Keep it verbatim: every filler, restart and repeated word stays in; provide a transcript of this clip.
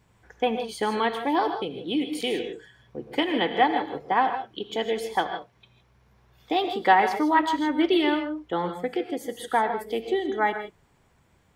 Thank you so much for helping me. You too. We couldn't have done it without each other's help. Thank you guys for watching our video. Don't forget to subscribe and stay tuned right